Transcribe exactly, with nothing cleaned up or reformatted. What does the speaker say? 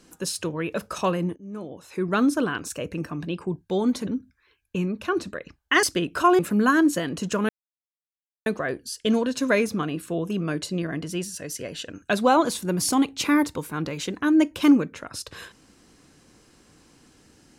the story of Colin North, who runs a landscaping company called Bourneton in Canterbury. And speak Colin from Land's End to John O'Groats in order to raise money for the Motor Neurone Disease Association, as well as for the Masonic Charitable Foundation and the Kenwood Trust.